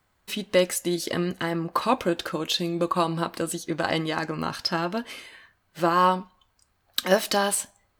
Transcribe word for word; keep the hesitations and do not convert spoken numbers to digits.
Feedbacks, die ich in einem Corporate Coaching bekommen habe, das ich über ein Jahr gemacht habe, war öfters,